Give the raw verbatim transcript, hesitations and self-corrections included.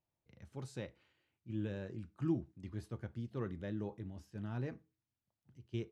E forse il il clou di questo capitolo a livello emozionale è che